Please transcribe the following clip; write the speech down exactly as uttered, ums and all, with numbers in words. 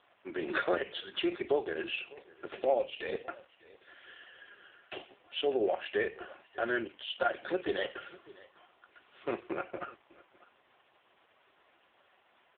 being clipped. The cheeky buggers have forged it, silver washed it, and then started clipping it.